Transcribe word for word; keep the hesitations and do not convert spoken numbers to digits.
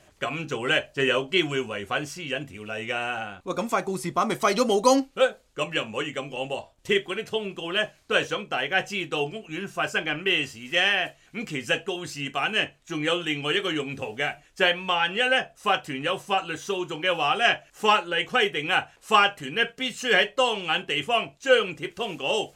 咁做咧就有機會違反私隱條例噶。喂，咁塊告示板咪廢咗武功？誒，咁又唔可以咁講噃。貼嗰啲通告咧都係想大家知道屋苑發生緊咩事啫。咁其實告示板咧仲有另外一個用途嘅，就係萬一咧法團有法律訴訟嘅話咧，法例規定啊，法團咧必須喺當眼地方張貼通告，